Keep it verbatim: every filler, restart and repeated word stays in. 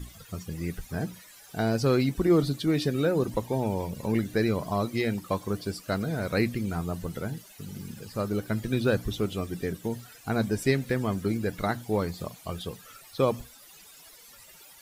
நான் செஞ்சுக்கிட்டு இருந்தேன். ஸோ இப்படி ஒரு சுச்சுவேஷனில் ஒரு பக்கம் உங்களுக்கு தெரியும் ஆகி அண்ட் காக்ரோச்சஸ்க்கான ரைட்டிங் நான் தான் பண்ணுறேன். ஸோ அதில் கண்டினியூஸாக எபிசோட்ஸ் வந்துகிட்டே இருக்கும். And at the same time I'm doing the track voice also. So